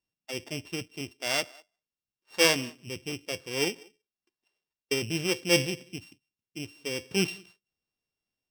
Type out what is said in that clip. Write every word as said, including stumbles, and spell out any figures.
hay konkret some the concept role. The business logic is, is uh, pushed